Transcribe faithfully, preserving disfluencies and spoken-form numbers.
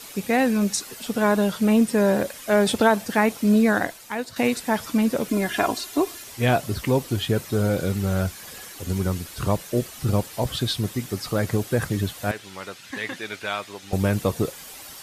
Hè? Want zodra de gemeente, uh, zodra het Rijk meer uitgeeft, krijgt de gemeente ook meer geld, toch? Ja, dat klopt. Dus je hebt uh, een, uh, wat noem je dan, de trap op, trap af systematiek. Dat is gelijk heel technisch en spijt me, maar dat betekent inderdaad dat op het moment dat de